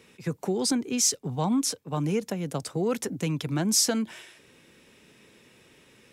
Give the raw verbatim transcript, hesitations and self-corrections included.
gekozen is. Want wanneer dat je dat hoort, denken mensen...